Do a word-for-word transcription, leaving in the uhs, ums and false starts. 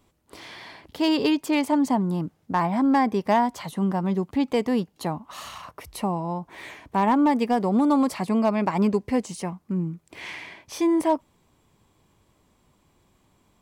케이 일칠삼삼 님, 말 한마디가 자존감을 높일 때도 있죠. 하, 그쵸. 말 한마디가 너무너무 자존감을 많이 높여주죠. 음. 신석